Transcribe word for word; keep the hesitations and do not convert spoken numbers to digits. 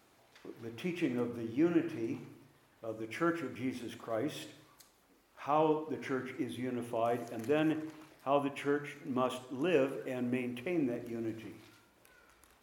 the teaching of the unity of the Church of Jesus Christ, how the church is unified, and then how the church must live and maintain that unity.